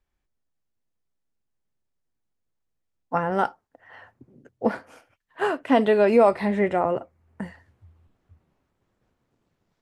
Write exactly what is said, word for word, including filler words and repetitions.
完了，我看这个又要看睡着了。